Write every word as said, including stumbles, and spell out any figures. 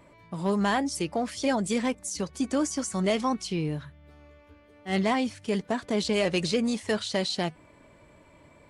Roman s'est confiée en direct sur Tito sur son aventure. Un live qu'elle partageait avec Jennifer Chacha.